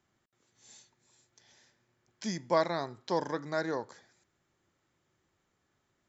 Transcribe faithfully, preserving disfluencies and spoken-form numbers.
ты баран тор рагнарек